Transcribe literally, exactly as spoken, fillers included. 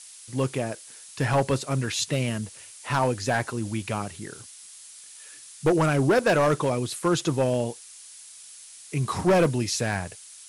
look at to help us understand how exactly we got here. But when I read that article, I was first of all incredibly sad